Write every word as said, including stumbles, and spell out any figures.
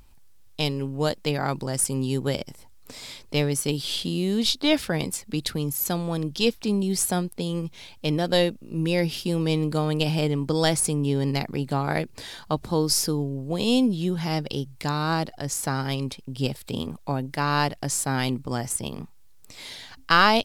and what they are blessing you with. There is a huge difference between someone gifting you something, another mere human going ahead and blessing you in that regard, opposed to when you have a God-assigned gifting or God-assigned blessing. I